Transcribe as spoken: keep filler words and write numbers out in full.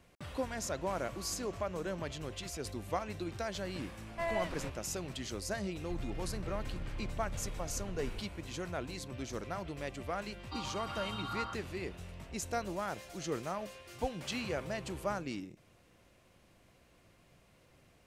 Começa agora o seu panorama de notícias do Vale do Itajaí, com a apresentação de José Reinoldo Rosenbrock e participação da equipe de jornalismo do Jornal do Médio Vale e J M V T V. Está no ar o jornal Bom Dia Médio Vale.